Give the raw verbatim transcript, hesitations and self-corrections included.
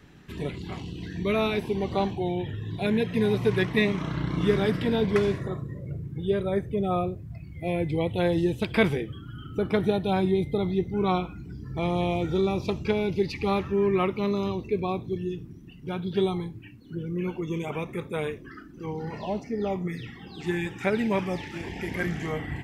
बड़ा इस मकाम को अहमियत की नज़र से देखते हैं। ये राइस कैनाल जो है, ये राइस कैनाल जो आता है ये सक्खर से सक्खर से आता है। ये इस तरफ ये पूरा ज़िला सक्खर, फिर शिकारपुर, लाड़काना, उसके बाद फिर ये जादू ज़िला में ज़मीनों को ये आबाद करता है। तो आज के ब्लॉग में ये थर्डी मोहब्बत के करीब जो है